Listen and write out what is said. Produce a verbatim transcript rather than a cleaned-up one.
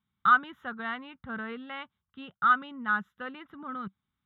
आमी सगळ्यांनी ठरयल्लें की आमी नाचतलींच म्हणून